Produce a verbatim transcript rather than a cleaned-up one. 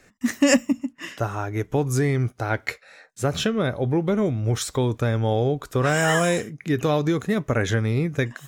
Tak, je podzim, tak začneme obľúbenou mužskou témou, ktorá je ale, je to audiokniha pre ženy, tak